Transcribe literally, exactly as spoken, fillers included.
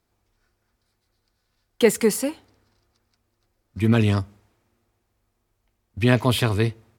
Qu'est-ce que c'est? Du malien. Bien conservé.